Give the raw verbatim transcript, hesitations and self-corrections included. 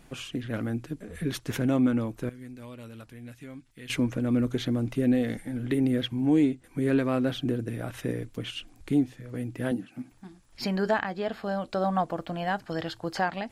Y realmente este fenómeno que está viviendo ahora de la peregrinación es un fenómeno que se mantiene en líneas muy, muy elevadas desde hace pues quince o veinte años, ¿no? Sin duda, ayer fue toda una oportunidad poder escucharle